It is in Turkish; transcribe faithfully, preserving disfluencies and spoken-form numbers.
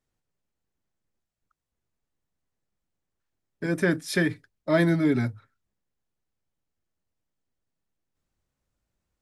Evet evet şey aynen öyle.